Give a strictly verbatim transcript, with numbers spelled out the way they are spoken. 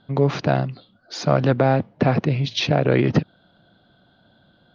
گفتم سال بعد تحت هیچ شرایطی